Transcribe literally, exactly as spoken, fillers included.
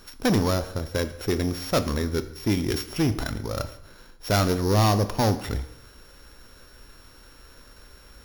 Pennyworth, I said, feeling suddenly that Celia's threepennyworth sounded rather paltry.